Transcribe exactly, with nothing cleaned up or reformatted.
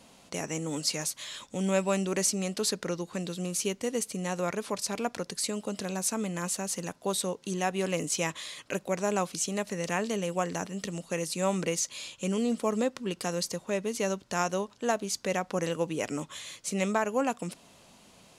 a denuncias. Un nuevo endurecimiento se produjo en dos mil siete destinado a reforzar la protección contra las amenazas, el acoso y la violencia, recuerda la Oficina Federal de la Igualdad entre Mujeres y Hombres, en un informe publicado este jueves y adoptado la víspera por el gobierno. Sin embargo, la